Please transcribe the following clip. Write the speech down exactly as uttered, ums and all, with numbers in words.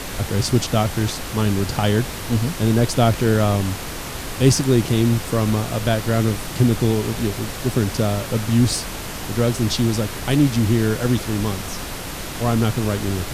After I switched doctors, mine retired. Mm-hmm. And the next doctor um, basically came from a, a background of chemical, you know, different uh, abuse of drugs. And she was like, I need you here every three months or I'm not going to write you anything.